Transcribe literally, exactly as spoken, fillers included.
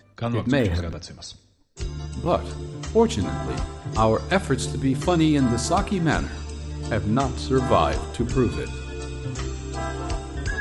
It may have. But, fortunately, our efforts to be funny in the Saki manner have not survived to prove it.